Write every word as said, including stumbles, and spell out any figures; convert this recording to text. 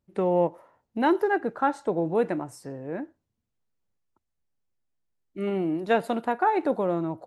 と、なんとなく歌詞とか覚えてます？うん。じゃあ、その高いところの